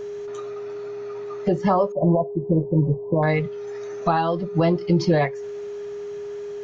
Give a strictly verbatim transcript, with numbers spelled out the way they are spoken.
His health and reputation destroyed, Wilde went into exile.